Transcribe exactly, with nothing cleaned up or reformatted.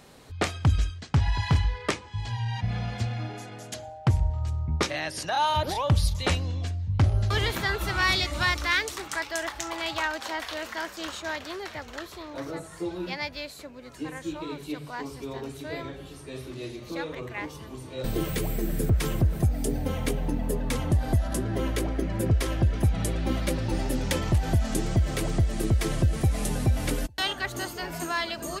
Мы уже станцевали два танца, в которых именно я участвую. Остался еще один, это гусеница. Я надеюсь, все будет хорошо, мы все классно станцуем. Все прекрасно. Только что станцевали гусеницу.